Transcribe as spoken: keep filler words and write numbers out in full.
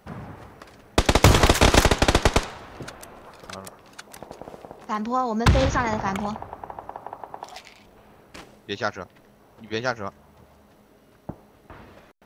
反坡，我们飞上来的反坡。别下车，你别下车。